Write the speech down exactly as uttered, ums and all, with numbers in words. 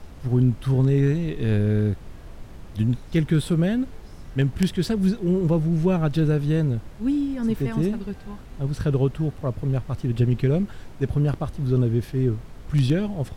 pour une tournée euh, d'une quelques semaines, même plus que ça. Vous, on, on va vous voir à Jazz à Vienne. Oui, en effet, été. on sera de retour. Ah, vous serez de retour pour la première partie de Jamie Cullum. Des premières parties, vous en avez fait euh, plusieurs en France.